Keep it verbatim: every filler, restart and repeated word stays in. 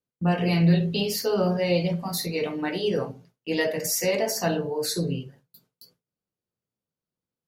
Barriendo el piso, dos de ellas consiguieron marido, y la tercera salvó su vida.